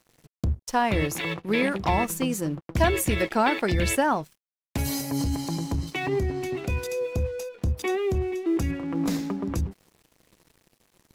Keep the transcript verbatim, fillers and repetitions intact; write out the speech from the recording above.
Tires, rear all season. Come see the car for yourself.